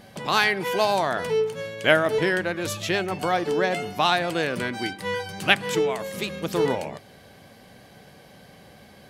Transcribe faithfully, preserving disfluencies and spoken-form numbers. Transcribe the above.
pine floor. There appeared at his chin a bright red violin, and we leapt to our feet with a roar.